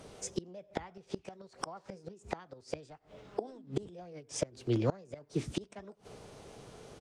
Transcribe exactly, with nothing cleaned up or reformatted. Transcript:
e metade fica nos cofres do Estado, ou seja, um bilhão e oitocentos milhões é o que fica no